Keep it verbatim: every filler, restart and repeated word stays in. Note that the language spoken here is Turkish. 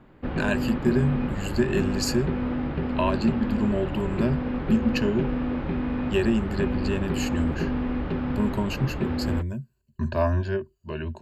Erkeklerin yüzde ellisi acil bir durum olduğunda bir uçağı yere indirebileceğini düşünüyormuş. Bunu konuşmuş muyduk seninle? Daha önce böyle bir